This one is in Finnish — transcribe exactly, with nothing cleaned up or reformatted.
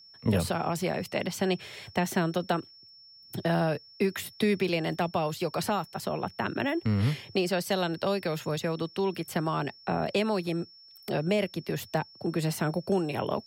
jossain asiayhteydessä, niin tässä on tota, ö, yksi tyypillinen tapaus, joka saattaisi olla tämmöinen. Mm-hmm. Niin se olisi sellainen, että oikeus voisi joutua tulkitsemaan ö, emojin merkitystä, kun kyseessä on kunnianloukkaus.